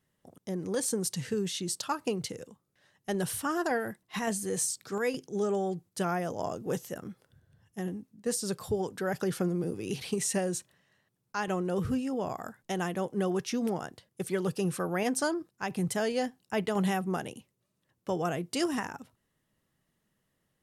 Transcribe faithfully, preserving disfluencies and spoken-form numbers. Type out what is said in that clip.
and listens to who she's talking to. And the father has this great little dialogue with them. And this is a quote directly from the movie. He says, "I don't know who you are, and I don't know what you want. If you're looking for ransom, I can tell you I don't have money. But what I do have